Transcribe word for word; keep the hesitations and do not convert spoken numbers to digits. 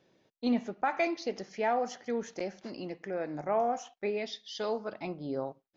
Yn 'e ferpakking sitte fjouwer skriuwstiften yn 'e kleuren rôs, pears, sulver en giel.